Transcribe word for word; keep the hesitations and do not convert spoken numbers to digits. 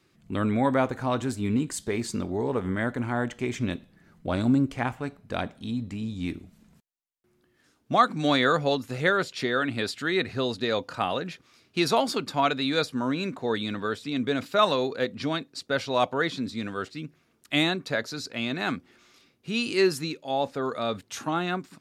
Learn more about the college's unique space in the world of American higher education at wyoming catholic dot e d u. Mark Moyer holds the Harris Chair in History at Hillsdale College. He has also taught at the U S Marine Corps University and been a fellow at Joint Special Operations University and Texas A and M. He is the author of Triumph